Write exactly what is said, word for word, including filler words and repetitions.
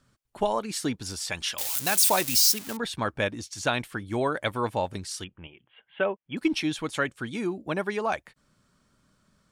Quality sleep is essential, and that's why the Sleep Number Smart Bed is designed for your ever-evolving sleep needs. So you can choose what's right for you whenever you like.